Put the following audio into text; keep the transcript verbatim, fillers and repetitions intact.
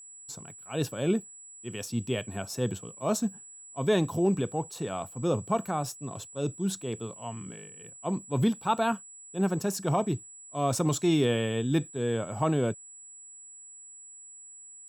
som er gratis for alle. Det vil jeg sige, det er den her serieepisode også. Og hver en krone bliver brugt til at forbedre på podcasten og sprede budskabet om, øh, om hvor vildt pap er, den her fantastiske hobby, og så måske øh, lidt øh, håndører.